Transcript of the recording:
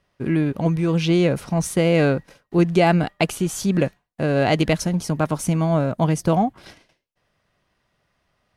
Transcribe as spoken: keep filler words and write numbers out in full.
le hamburger français euh, haut de gamme, accessible euh, à des personnes qui ne sont pas forcément euh, en restaurant.